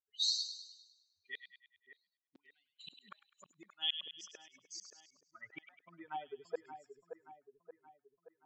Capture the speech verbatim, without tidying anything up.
Okay. When I came back from the United States, when I came back from the United States,